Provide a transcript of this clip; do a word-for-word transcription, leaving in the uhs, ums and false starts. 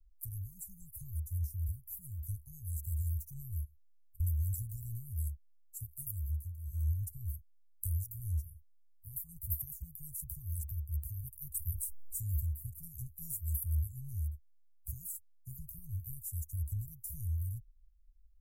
For the ones who work hard to ensure their crew can always go the extra mile, and the ones who get in early so everyone can go home on time. There's Grainger, offering professional-grade supplies backed by product experts so you can quickly and easily find what you need. Plus, you can count on access to a committed team ready